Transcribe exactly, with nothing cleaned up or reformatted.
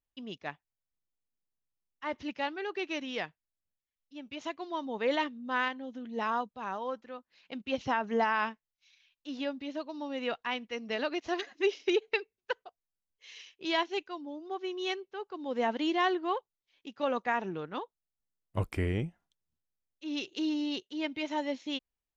química a explicarme lo que quería. Y empieza como a mover las manos de un lado para otro, empieza a hablar y yo empiezo como medio a entender lo que estaba diciendo y hace como un movimiento como de abrir algo y colocarlo, ¿no? Ok. Y, y, y empieza a decir,